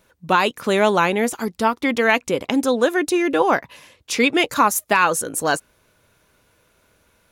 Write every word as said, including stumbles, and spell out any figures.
Byte clear aligners are doctor-directed and delivered to your door. Treatment costs thousands less.